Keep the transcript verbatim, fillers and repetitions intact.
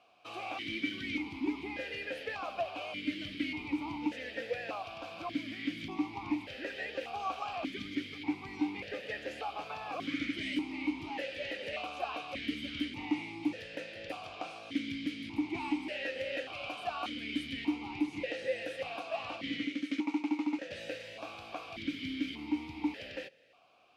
Can't even read, you can't even spell, but in the meeting is all the shit you well. Don't your hands full of lies, your name is full of well. Don't you fucking breathe on me, go get yourself a mouth.